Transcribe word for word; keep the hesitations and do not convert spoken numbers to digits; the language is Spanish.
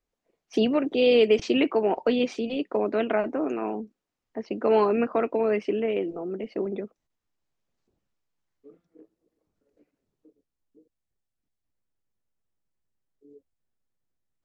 Sí, porque decirle como, oye Siri, como todo el rato, no. Así como es mejor como decirle el nombre, según yo.